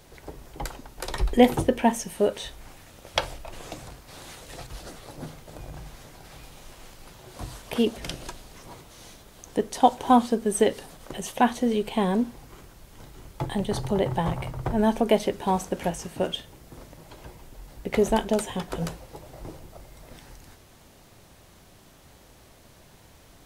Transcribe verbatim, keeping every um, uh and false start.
lift the presser foot keep the top part of the zip as flat as you can and just pull it back, and that'll get it past the presser foot, because that does happen.